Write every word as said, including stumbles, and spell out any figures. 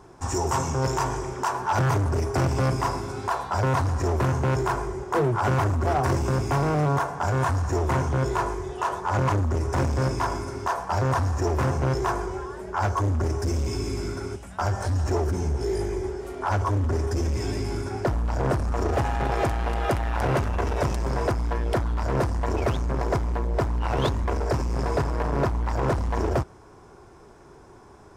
Yo vive, acúmbete, aquí yo vive, acúmbete, aquí yo vive, acúmbete, aquí yo vive, acúmbete, aquí yo vive, acúmbete.